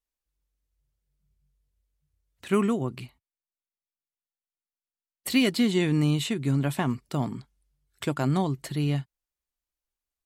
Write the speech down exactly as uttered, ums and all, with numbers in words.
Prolog. tredje juni tjugohundrafemton klockan noll tre